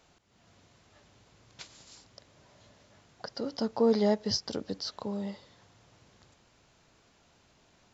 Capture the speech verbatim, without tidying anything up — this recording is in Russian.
кто такой ляпис трубецкой